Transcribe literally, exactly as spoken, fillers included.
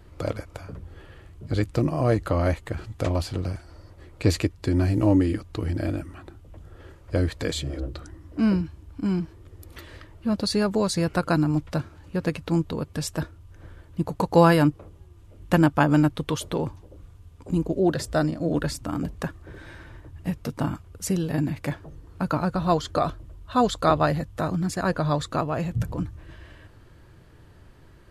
eletään. Ja sitten on aikaa ehkä tällaiselle keskittyä näihin omiin juttuihin enemmän ja yhteisiin juttuihin. Mm, mm. Joo, tosiaan vuosia takana, mutta jotenkin tuntuu, että sitä niin kuin koko ajan tänä päivänä tutustuu niin kuin uudestaan ja uudestaan. Että, että tota, silleen ehkä aika, aika hauskaa, hauskaa vaihetta. Onhan se aika hauskaa vaihetta, kun